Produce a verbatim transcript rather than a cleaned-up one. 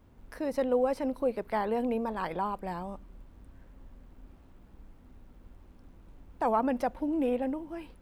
คือฉันรู้ว่าฉันคุยกับแกเรื่องนี้มาหลายรอบแล้วแต่ว่ามันจะพรุ่งนี้แล้วนุ้ย